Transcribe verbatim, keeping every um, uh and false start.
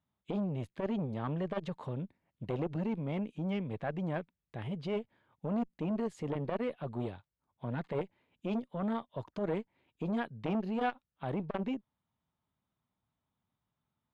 ᱤᱧ ᱱᱤᱥᱛᱟᱹᱨᱤᱧ ᱧᱟᱢ ᱞᱮᱫᱟ ᱡᱚᱠᱷᱚᱱ ᱰᱮᱞᱤᱵᱷᱟᱨᱤ ᱢᱮᱱ ᱤᱧᱮ ᱢᱮᱛᱟᱫᱤᱧᱟ ᱛᱟᱦᱮᱸ ᱡᱮ ᱩᱱᱤ ᱛᱤᱱᱨᱮ ᱥᱤᱞᱤᱱᱰᱟᱨᱮ ᱟᱹᱜᱩᱭᱟ, ᱚᱱᱟᱛᱮ ᱤᱧ ᱚᱱᱟ ᱚᱠᱛᱚ ᱨᱮ ᱤᱧᱟᱹᱜ ᱫᱤᱱ ᱨᱮᱭᱟᱜ ᱟᱹᱨᱤᱵᱟᱸᱫᱤ